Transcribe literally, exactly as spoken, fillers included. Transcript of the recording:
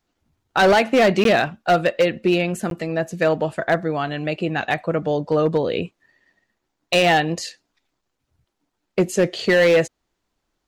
I like the idea of it being something that's available for everyone and making that equitable globally. And it's a curious